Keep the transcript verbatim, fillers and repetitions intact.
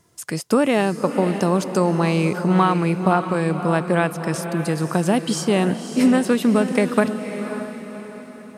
История по поводу того, что у моих мамы и папы была пиратская студия звукозаписи. И у нас, в общем, была такая квартира.